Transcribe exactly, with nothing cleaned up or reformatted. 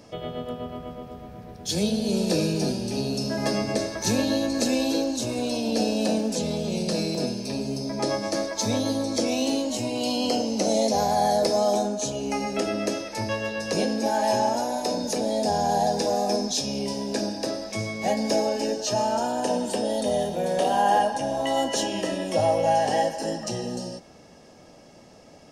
Dream, dream, dream, dream, dream, dream, dream, dream, when I want you in my arms, when I want you, and all your charms whenever I want you. All I have to do